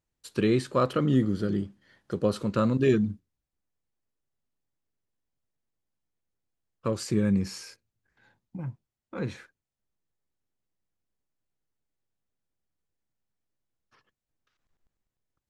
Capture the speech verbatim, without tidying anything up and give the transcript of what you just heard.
Uns três, quatro amigos ali, que eu posso contar no dedo. Falcianes. Bom, pode.